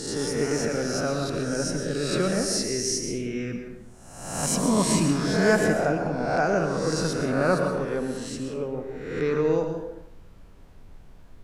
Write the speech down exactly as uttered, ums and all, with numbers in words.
eh, se realizaron las primeras intervenciones. Eh, así como cirugía fetal como tal, a lo mejor esas primeras no podríamos decirlo, pero